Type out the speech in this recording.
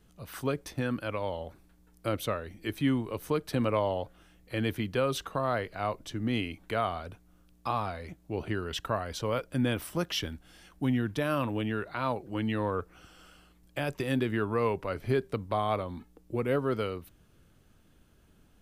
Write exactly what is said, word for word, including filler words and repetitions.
afflict him at all, I'm sorry, if you afflict him at all, and if he does cry out to me, God, I will hear his cry. So, that, and then affliction, when you're down, when you're out, when you're at the end of your rope, I've hit the bottom, whatever the